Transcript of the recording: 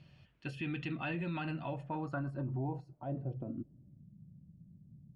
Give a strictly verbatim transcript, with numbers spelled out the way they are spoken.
dass wir mit dem allgemeinen Aufbau seines Entwurfs einverstanden sind.